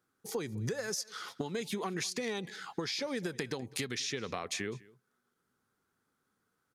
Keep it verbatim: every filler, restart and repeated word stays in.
Hopefully this will make you understand or show you that they don't give a shit about you.